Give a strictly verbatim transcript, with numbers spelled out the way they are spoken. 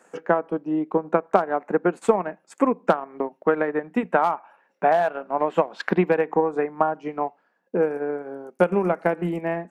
cercato di contattare altre persone sfruttando quella identità per, non lo so, scrivere cose, immagino, eh, per nulla carine